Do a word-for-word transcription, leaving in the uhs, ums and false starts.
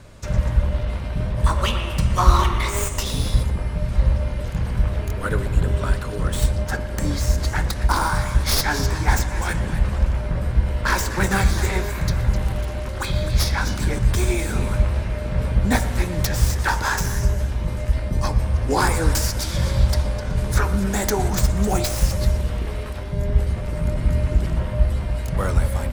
A wind born steed. Why do we need a black horse? The beast and I shall be as one. As when I lived, we shall be a guild. Nothing to stop us. A wild steed from meadows moist. Where'll I find